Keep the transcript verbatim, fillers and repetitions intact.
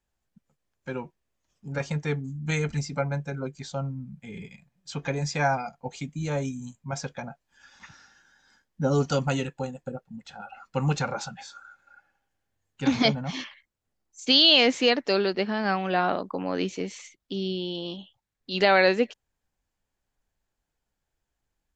pero la gente ve principalmente lo que son eh, sus carencias objetivas y más cercanas. De adultos mayores pueden esperar por muchas, por muchas razones. Que lo entiende, ¿no? Sí, es cierto, los dejan a un lado, como dices, y, y la verdad es de